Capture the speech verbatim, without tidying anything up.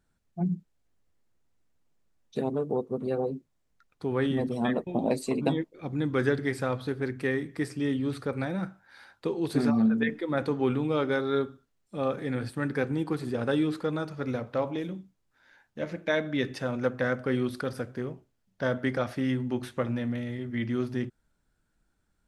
चलो बहुत बढ़िया भाई। तो वही मैं तो ध्यान देखो, रखूंगा इस चीज का। अपने अपने बजट के हिसाब से फिर क्या किस लिए यूज़ करना है ना, तो उस हम्म हिसाब से हम्म, देख के मैं तो बोलूँगा, अगर इन्वेस्टमेंट करनी कुछ ज़्यादा यूज़ करना है तो फिर लैपटॉप ले लो। या फिर टैब भी अच्छा है, मतलब टैब का यूज़ कर सकते हो। टैब भी काफ़ी बुक्स पढ़ने में, वीडियोस देख